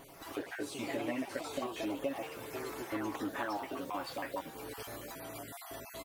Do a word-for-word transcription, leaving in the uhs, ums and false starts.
because you can then press function again and you can power the device back on.